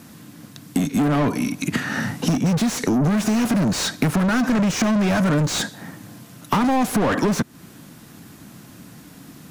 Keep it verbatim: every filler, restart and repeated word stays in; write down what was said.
You know, you just, where's the evidence? If we're not going to be shown the evidence, I'm all for it. Listen.